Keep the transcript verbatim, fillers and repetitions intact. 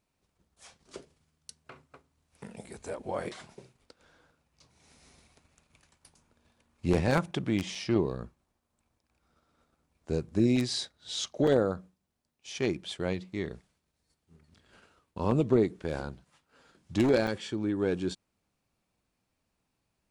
Get that white. You have to be sure that these square shapes right here on the brake pad do actually register